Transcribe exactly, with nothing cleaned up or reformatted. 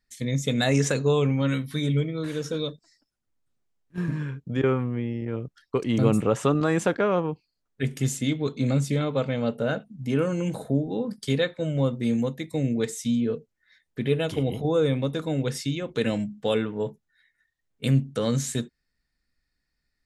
Diferencia, nadie sacó, hermano, fui el único que lo sacó. Dios mío. Co- Y con razón nadie sacaba, po. Es que sí, pues, y más encima para rematar, dieron un jugo que era como de mote con huesillo, pero era como ¿Qué? jugo de mote con huesillo, pero en polvo. Entonces,